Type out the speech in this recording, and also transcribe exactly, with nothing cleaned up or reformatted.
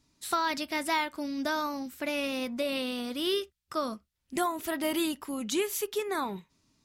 Pode casar com Dom Frederico? Dom Frederico disse que não.